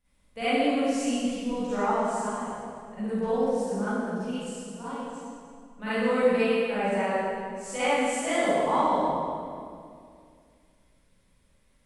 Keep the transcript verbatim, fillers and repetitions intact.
Then you will see people draw aside, and the boldest among them takes flight. My Lord Vague cries out, "Stand still, all!"